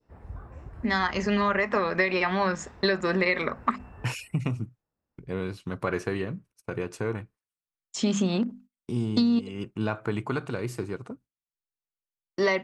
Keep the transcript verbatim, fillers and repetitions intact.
Nada, es un nuevo reto. Deberíamos los dos leerlo. Es- me parece bien, estaría chévere. Sí, sí. Y Y la película te la viste, ¿cierto? la